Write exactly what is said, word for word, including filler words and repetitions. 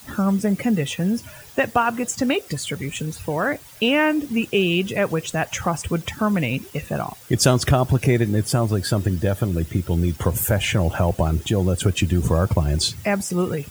terms and conditions that Bob gets to make distributions for, and the age at which that trust would terminate, if at all. It sounds complicated, and it sounds like something definitely people need professional help on. Jill, that's what you do for our clients. Absolutely.